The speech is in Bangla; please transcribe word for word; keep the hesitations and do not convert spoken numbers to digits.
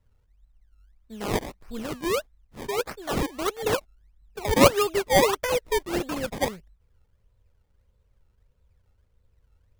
না খুলে দিয়ে শেষ না বদলে রোগীকে ওটাই ফুটিয়ে দিয়েছেন।